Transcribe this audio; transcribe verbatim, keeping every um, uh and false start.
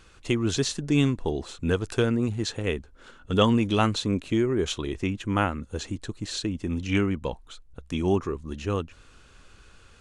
He resisted the impulse, never turning his head, and only glancing curiously at each man as he took his seat in the jury box at the order of the judge.